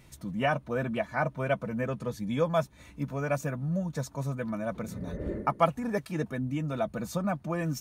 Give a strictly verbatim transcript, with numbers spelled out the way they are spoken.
estudiar, poder viajar, poder aprender otros idiomas y poder hacer muchas cosas de manera personal. A partir de aquí, dependiendo de la persona, pueden